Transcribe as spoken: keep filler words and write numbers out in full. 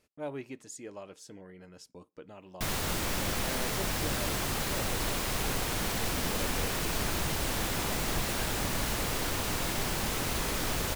Well, we get to see a lot of Simorine in this book, but not a lot.